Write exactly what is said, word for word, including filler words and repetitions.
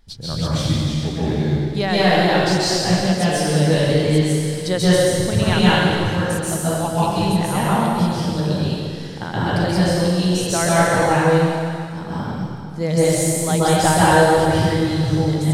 Yeah, yeah, yeah. Just, I think that's really good. It is just, just pointing out the importance of walking things out in humility. Uh, because when we start allowing um, this lifestyle of purity and holiness